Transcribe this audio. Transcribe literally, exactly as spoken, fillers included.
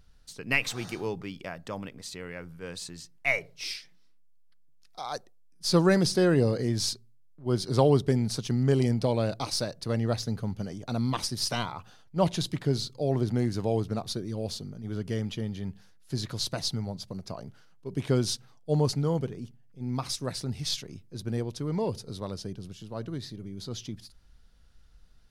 So next week it will be uh, Dominic Mysterio versus Edge. Uh, so Rey Mysterio is was has always been such a million dollar asset to any wrestling company and a massive star, not just because all of his moves have always been absolutely awesome and he was a game-changing physical specimen once upon a time, but because almost nobody in mass wrestling history has been able to emote as well as he does, which is why W C W was so stupid.